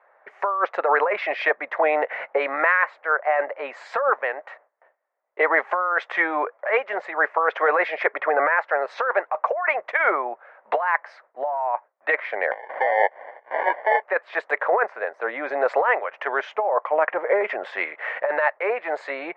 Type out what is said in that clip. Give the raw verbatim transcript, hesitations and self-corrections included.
refers to the relationship between a master and a servant. It refers to, agency refers to a relationship between the master and the servant according to Black's Law Dictionary. That's just a coincidence. They're using this language to restore collective agency. And that agency